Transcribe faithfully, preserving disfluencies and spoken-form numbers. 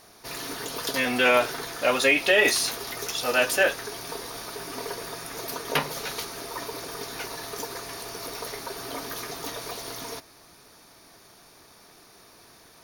And uh, that was eight days. So that's it.